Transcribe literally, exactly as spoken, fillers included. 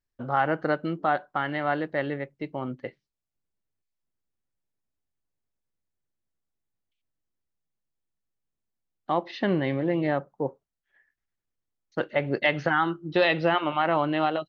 भारत रत्न पा, पाने वाले पहले व्यक्ति कौन थे? ऑप्शन नहीं मिलेंगे आपको। एग्जाम जो एग्जाम हमारा होने वाला